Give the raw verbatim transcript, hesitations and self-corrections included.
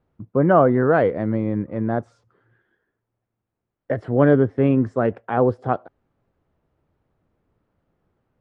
But no, you're right. I mean, and that's that's one of the things, like, I was taught